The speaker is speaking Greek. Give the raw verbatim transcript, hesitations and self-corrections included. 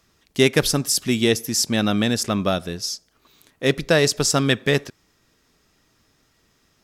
και έκαψαν τις πληγές της με αναμένες λαμπάδες. Έπειτα έσπασαν με πέτρες